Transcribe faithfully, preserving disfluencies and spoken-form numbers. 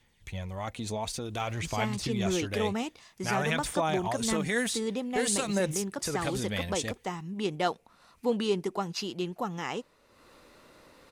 And the Rockies lost to the Dodgers five to two yesterday. Now they have to fly all. So here's, here's something that's to the Cubs' advantage. Vùng biển từ Quảng Trị đến Quảng Ngãi